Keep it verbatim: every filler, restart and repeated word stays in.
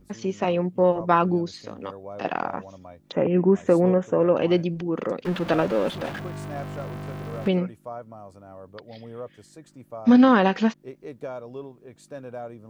Sì, sai, un Sì, po' va a probably have the gusto, same no? there. Why why Era, one of my cioè il my gusto è uno Slow Pro solo ed è di wanted burro in tutta la just a torta. quick snapshot. We took it around Quindi, thirty-five miles an hour, but when we were up to ma sixty-five, no, è la classica. it, it got a little extended out even